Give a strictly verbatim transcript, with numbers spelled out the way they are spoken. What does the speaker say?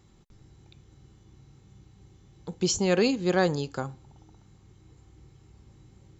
песняры вероника